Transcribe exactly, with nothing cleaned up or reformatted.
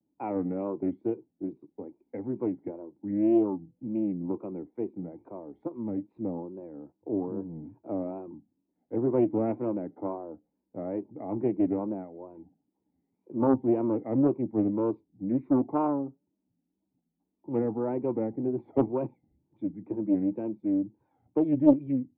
I don't know. There's there's like everybody's got a real mean look on their face in that car. Something might smell in there, or mm. um, everybody's laughing on that car. All right, I'm gonna get on that one. Mostly, I'm I'm looking for the most neutral car whenever I go back into the subway, which is going to be anytime soon. But you do you